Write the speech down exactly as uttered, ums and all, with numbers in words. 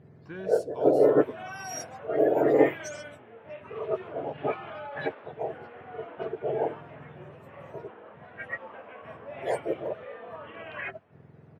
This also